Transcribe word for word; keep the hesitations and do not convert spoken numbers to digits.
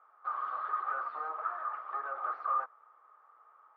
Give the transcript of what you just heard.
de la persona